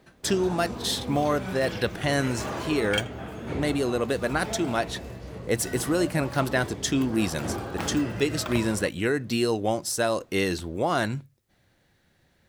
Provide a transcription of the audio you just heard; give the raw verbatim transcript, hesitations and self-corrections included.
Too much more that depends here, maybe a little bit, but not too much. It's it's really kind of comes down to two reasons. The two biggest reasons that your deal won't sell is, one,